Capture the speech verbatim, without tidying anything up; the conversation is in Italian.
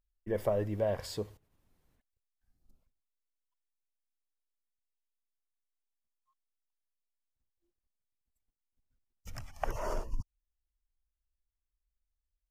fare diverso.